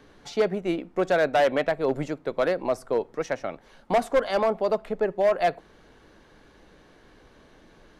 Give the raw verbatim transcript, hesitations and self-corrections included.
Russia ভীতি প্রচারের দায়ে মেটাকে অভিযুক্ত করে মস্কো প্রশাসন। মস্কোর এমন পদক্ষেপের পর এক